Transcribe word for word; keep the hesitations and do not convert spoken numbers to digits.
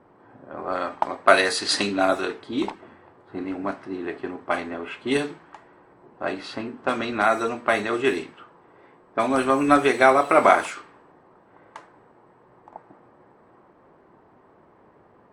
ela, ela aparece sem nada aqui, sem nenhuma trilha aqui no painel esquerdo, aí sem também nada no painel direito. Então nós vamos navegar lá para baixo.